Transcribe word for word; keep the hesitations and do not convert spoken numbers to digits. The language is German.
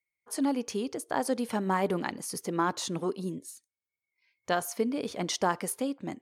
Rationalität ist also die Vermeidung eines systematischen Ruins. Das finde ich ein starkes Statement.